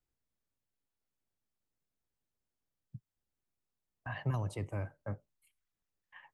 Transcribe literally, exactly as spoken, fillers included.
啊，那我觉得，嗯。